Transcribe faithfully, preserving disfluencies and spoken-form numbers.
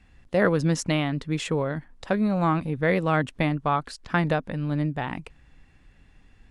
There was Miss Nan, to be sure, tugging along a very large bandbox tied up in linen bag.